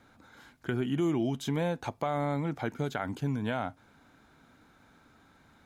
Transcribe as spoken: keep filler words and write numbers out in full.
그래서 일요일 오후쯤에 답방을 발표하지 않겠느냐.